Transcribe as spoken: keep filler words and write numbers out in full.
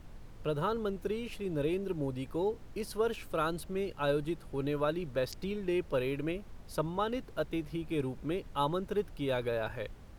प्रधानमंत्री श्री नरेंद्र मोदी को इस वर्ष फ़्रांस में आयोजित होने वाली बैस्टिल डे परेड में सम्मानित अतिथि के रूप में आमंत्रित किया गया है।